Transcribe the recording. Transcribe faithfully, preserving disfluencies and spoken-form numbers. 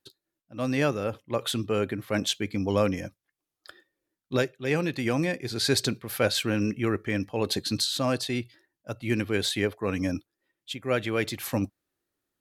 and on the other, Luxembourg and French-speaking Wallonia. Le- Leone de Jonge is assistant professor in European politics and society at the University of Groningen. She graduated from